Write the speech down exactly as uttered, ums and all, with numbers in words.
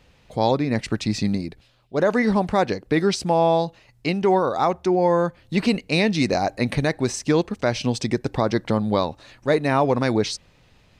quality and expertise you need. Whatever your home project, big or small, indoor or outdoor, you can Angie that and connect with skilled professionals to get the project done well. Right now, one of my wish